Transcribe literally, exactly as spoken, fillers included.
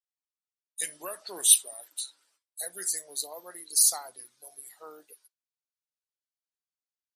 In retrospect, everything was already decided when we heard